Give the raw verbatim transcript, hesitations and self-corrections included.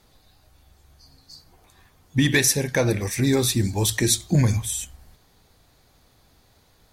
Vive cerca de los ríos y en bosques húmedos.